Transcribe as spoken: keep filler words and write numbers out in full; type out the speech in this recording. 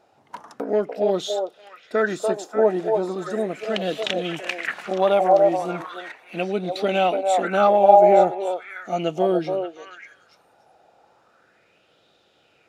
Workforce thirty-six forty because it was doing a printhead to me for whatever reason, and it wouldn't print out. So now I'm over here on the version.